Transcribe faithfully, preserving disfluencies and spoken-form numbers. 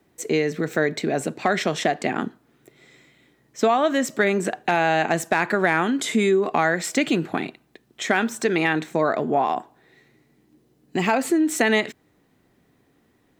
is referred to as a partial shutdown. So all of this brings uh, us back around to our sticking point, Trump's demand for a wall. The House and Senate